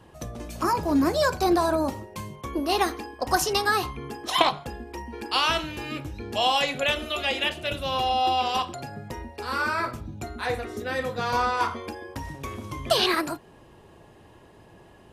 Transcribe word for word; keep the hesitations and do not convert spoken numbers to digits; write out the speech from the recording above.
あんこ何やってんだろう。デラ、お越し願い。はっ、あん、ボーイフレンドがいらしてるぞー。あー、挨拶しないのか。デラの